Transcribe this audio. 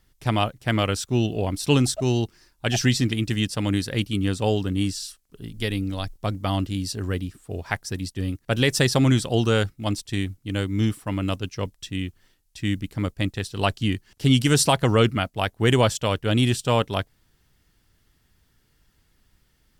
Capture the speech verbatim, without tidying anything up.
come out came out of school, or I'm still in school. I just recently interviewed someone who's eighteen years old, and he's getting like bug bounties already for hacks that he's doing. But let's say someone who's older wants to, you know, move from another job to to become a pen tester like you. Can you give us like a roadmap? Like, where do I start? Do I need to start like